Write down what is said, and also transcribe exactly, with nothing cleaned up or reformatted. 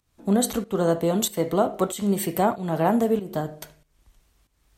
Una estructura de peons feble pot significar una gran debilitat.